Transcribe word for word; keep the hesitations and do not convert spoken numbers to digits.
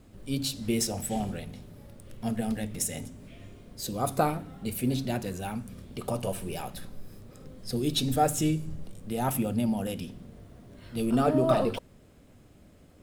each based on four hundred, one hundred percent. So after they finish that exam, the cutoff will out. So each university, they have your name already. They will now oh, look at the